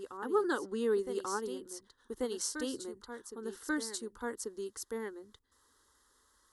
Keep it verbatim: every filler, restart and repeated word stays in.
I will not weary the audience with any statement on the first two parts of the experiment.